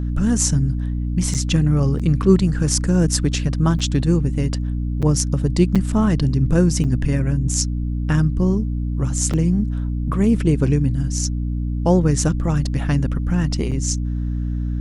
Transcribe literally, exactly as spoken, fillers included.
person, Missus General, including her skirts, which had much to do with it, was of a dignified and imposing appearance, ample, rustling, gravely voluminous, always upright behind the proprieties.